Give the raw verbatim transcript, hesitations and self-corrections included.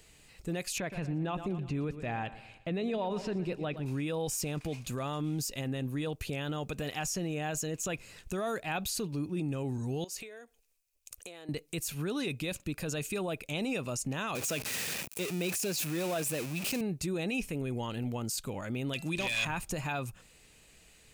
The next track has nothing to do with that. And then you'll all of a sudden get like real sampled drums and then real piano, but then S N E S. And it's like, there are absolutely no rules here. And it's really a gift because I feel like any of us now, it's like, it makes us realize that we can do anything we want in one score. I mean, like we don't yeah. have to have